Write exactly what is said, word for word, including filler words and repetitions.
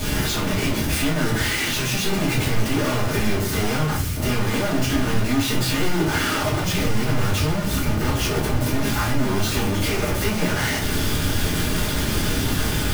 som et firma, så synes jeg, at man kan kalde det at være, det er jo mere måske en religiøs sag, og måske er det mere meget tungt, så kan man godt så på en egen måde, skal man kalde det her.